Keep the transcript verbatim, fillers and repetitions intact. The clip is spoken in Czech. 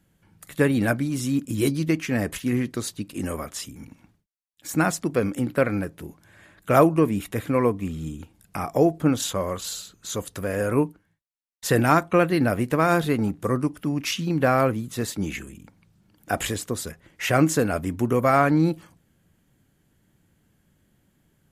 který nabízí jedinečné příležitosti k inovacím. S nástupem internetu, cloudových technologií a open source softwaru se náklady na vytváření produktů čím dál více snižují. A přesto se šance na vybudování